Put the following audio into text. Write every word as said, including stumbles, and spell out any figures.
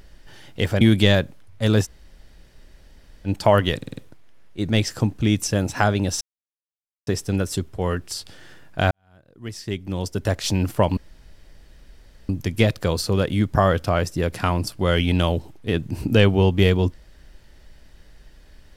if you get a list and target, it makes complete sense having a system that supports uh, risk signals detection from the get-go, so that you prioritize the accounts where you know it, they will be able